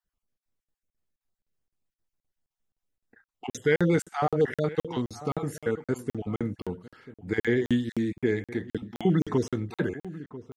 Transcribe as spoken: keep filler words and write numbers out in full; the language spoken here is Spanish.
Usted está dejando constancia de este momento de, y, y que, que, que el público se entere